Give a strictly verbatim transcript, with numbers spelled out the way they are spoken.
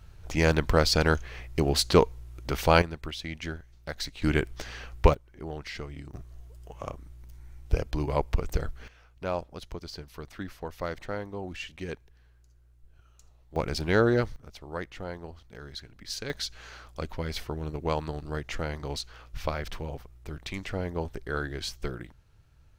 at the end and press enter, it will still define the procedure, execute it, but it won't show you um, that blue output there. Now let's put this in for a three four five triangle. We should get what as an area? That's a right triangle. The area is going to be six. Likewise, for one of the well-known right triangles, five, twelve, thirteen triangle, the area is thirty.